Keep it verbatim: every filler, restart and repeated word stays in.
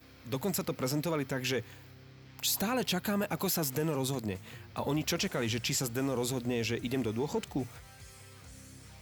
dokonca to prezentovali tak, že stále čakáme, ako sa Zdeno rozhodne. A oni čo čakali, že či sa Zdeno rozhodne, že idem do dôchodku?